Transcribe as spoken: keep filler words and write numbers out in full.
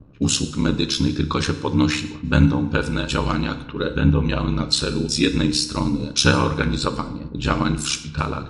usług medycznych tylko się podnosiła. Będą pewne działania, które będą miały na celu z jednej strony przeorganizowanie działań w szpitalach,